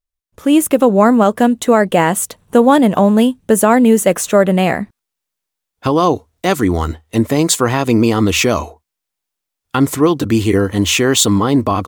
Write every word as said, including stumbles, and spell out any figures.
Please give a warm welcome to our guest, the one and only, Bizarre News Extraordinaire. Hello, everyone, and thanks for having me on the show. I'm thrilled to be here and share some mind-boggling